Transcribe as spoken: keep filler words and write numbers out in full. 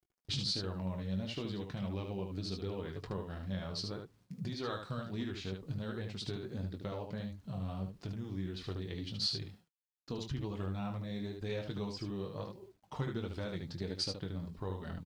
ceremony, and that shows you what kind of level of visibility the program has. So that these are our current leadership, and they're interested in developing uh, the new leaders for the agency. Those people that are nominated, they have to go through a, a, quite a bit of vetting to get accepted in the program.